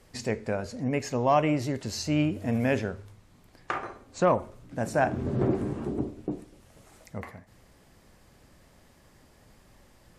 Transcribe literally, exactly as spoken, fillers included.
stick does. And it makes it a lot easier to see and measure. So that's that. Okay.